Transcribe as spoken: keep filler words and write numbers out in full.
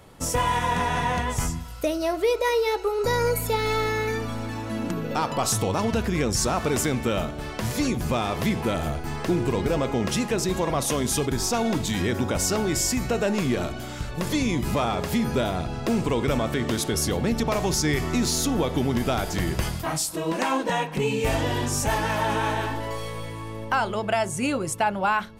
Tenham vida em abundância. A Pastoral da Criança apresenta Viva a Vida, um programa com dicas e informações sobre saúde, educação e cidadania. Viva a Vida, um programa feito especialmente para você e sua comunidade. Pastoral da Criança. Alô Brasil, está no ar